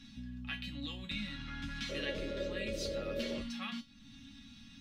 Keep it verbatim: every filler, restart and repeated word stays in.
I can load in and I can play stuff on top